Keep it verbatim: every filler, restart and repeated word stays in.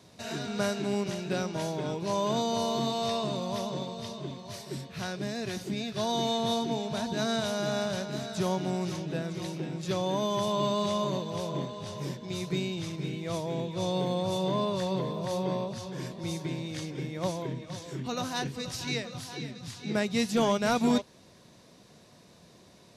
من موندم آقا، همه رفیقام اومدن، جا موندم اینجا. میبینی آقا، میبینی آقا. حالا حرف چیه؟ مگه جا نبود